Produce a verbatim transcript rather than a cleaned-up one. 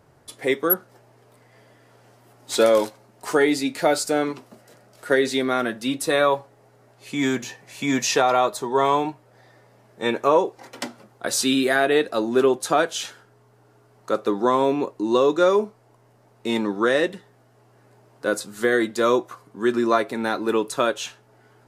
paper. So crazy custom, crazy amount of detail. Huge, huge shout out to Rome. And oh, I see he added a little touch. Got the Rome logo in red. That's very dope. Really liking that little touch